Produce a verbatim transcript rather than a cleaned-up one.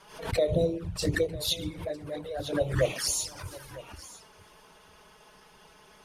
cattle, chicken, sheep, and many other animals.